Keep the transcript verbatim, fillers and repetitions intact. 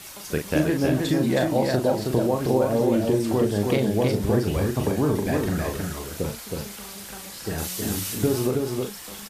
Like that. And then too, yeah, also that was the one goal I always did score in the game. It wasn't breakaway. It was a really bad turnover. But, but, yeah, yeah. Those are the, those are the